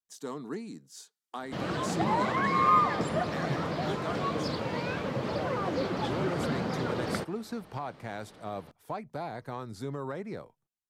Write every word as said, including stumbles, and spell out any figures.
Stone reads, I City. You're listening to an exclusive podcast of Fight Back on Zoomer Radio.